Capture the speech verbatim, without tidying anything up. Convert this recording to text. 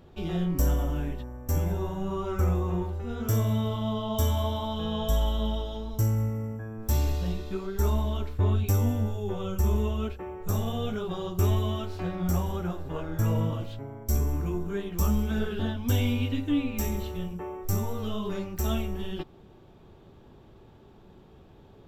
In night you're open all. We thank you, Lord, for you are good, God of our gods and Lord of our lords. You do great wonders and made a creation. Your loving kindness